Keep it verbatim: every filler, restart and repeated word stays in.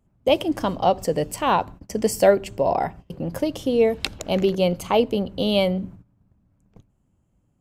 they can come up to the top to the search bar. You can click here and begin typing in